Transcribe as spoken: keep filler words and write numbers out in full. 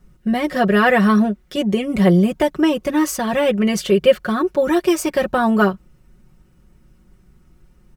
मैं घबरा रहा हूँ कि दिन ढलने तक मैं इतना सारा एडमिनिस्ट्रेटिव काम पूरा कैसे कर पाऊंगा।